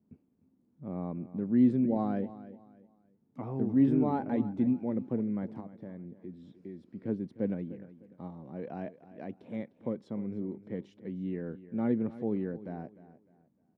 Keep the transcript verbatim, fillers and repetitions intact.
Um, the reason why, oh, the reason dude, why oh, I didn't want to put him in my top ten is is because it's been a year. Um, I, I I can't put someone who pitched a year, not even a full year at that,